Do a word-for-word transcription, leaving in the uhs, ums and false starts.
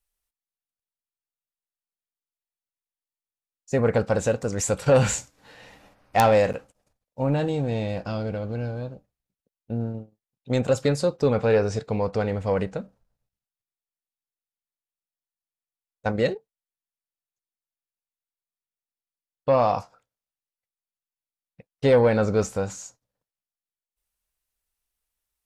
Sí, porque al parecer te has visto todos. A ver, un anime. A ver, a ver, a ver. Mm, Mientras pienso, ¿tú me podrías decir como tu anime favorito? ¿También? Oh, qué buenos gustos.